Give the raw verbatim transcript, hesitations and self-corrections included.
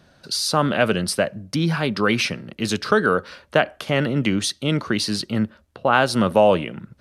some evidence that dehydration is a trigger that can induce increases in plasma volume.